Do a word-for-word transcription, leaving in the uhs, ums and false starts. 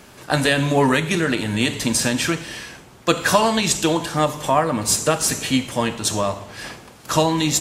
and then more regularly in the eighteenth century. But colonies don't have parliaments. That's the key point as well. Colonies